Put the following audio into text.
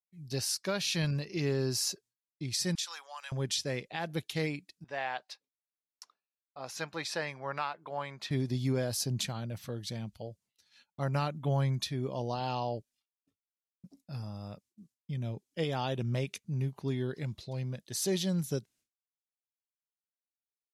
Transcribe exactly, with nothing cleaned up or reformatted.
discussion is essentially one in which they advocate that uh, simply saying we're not going to, the U S and China, for example, are not going to allow, uh, you know, A I to make nuclear employment decisions, that